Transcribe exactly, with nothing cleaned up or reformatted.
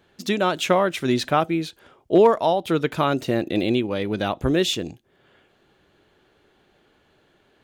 Do not charge for these copies or alter the content in any way without permission.